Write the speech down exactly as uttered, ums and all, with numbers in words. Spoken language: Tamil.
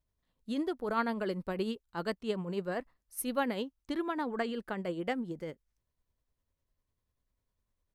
இந்து புராணங்களின்படி, அகத்திய முனிவர் சிவனை திருமண உடையில் கண்ட இடம் இது.